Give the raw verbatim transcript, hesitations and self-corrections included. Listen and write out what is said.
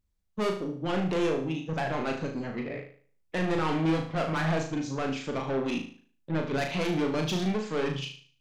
cook one day a week because I don't like cooking every day. And then I'll meal prep my husband's lunch for the whole week. And I'll be like, hey, your lunch is in the fridge.